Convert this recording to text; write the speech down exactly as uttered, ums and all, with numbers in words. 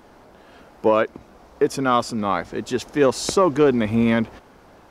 but it's an awesome knife. It just feels so good in the hand.